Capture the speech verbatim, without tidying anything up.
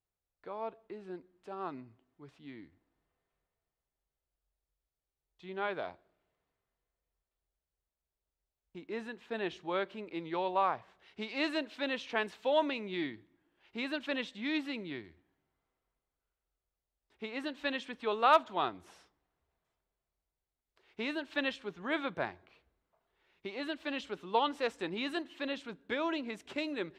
God isn't done with you. Do you know that? He isn't finished working in your life. He isn't finished transforming you. He isn't finished using you. He isn't finished with your loved ones. He isn't finished with Riverbank. He isn't finished with Launceston. He isn't finished with building his kingdom